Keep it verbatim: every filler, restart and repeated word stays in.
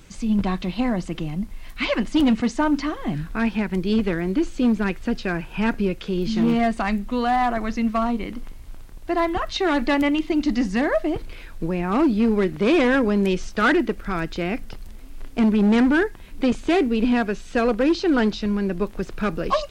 seeing Doctor Harris again. I haven't seen him for some time. I haven't either, and this seems like such a happy occasion. Yes, I'm glad I was invited. But I'm not sure I've done anything to deserve it. Well, you were there when they started the project. And remember, they said we'd have a celebration luncheon when the book was published. Oh,